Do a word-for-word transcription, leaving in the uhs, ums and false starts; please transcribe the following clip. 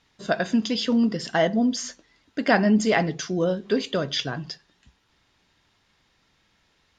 Zur Veröffentlichung des Albums begannen sie eine Tour durch Deutschland.